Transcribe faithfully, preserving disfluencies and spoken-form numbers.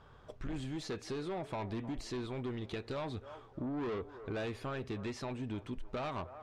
plus vu cette saison, enfin début de saison deux mille quatorze, où euh, la F un était descendue de toutes parts.